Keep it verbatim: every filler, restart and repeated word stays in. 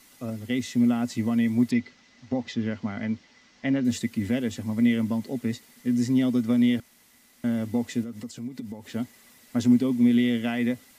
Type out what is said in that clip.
uh, race simulatie, wanneer moet ik boksen, zeg maar. En, en net een stukje verder, zeg maar, wanneer een band op is. Het is niet altijd wanneer uh, boksen dat, dat ze moeten boksen. Maar ze moeten ook meer leren rijden